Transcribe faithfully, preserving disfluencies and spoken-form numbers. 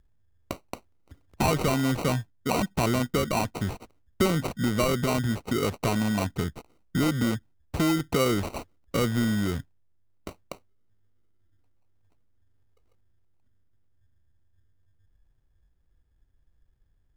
Aşamaşa, ben talented artist. Since the Valorant is the external market, we do full sales every year.